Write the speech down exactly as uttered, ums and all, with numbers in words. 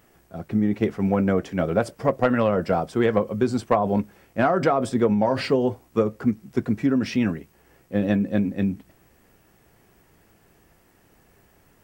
uh, communicate from one node to another. That's pr primarily our job. So we have a, a business problem, and our job is to go marshal the, com the computer machinery and, and, and, and